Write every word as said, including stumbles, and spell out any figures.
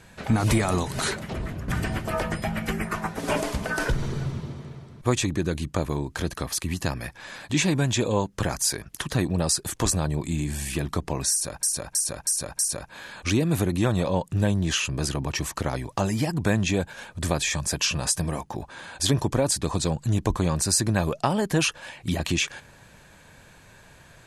na dialog. Wojciech Biedak i Paweł Kretkowski, witamy. Dzisiaj będzie o pracy. Tutaj u nas w Poznaniu i w Wielkopolsce. C, c, c, c. Żyjemy w regionie o najniższym bezrobociu w kraju, ale jak będzie w dwa tysiące trzynastym roku? Z rynku pracy dochodzą niepokojące sygnały, ale też jakieś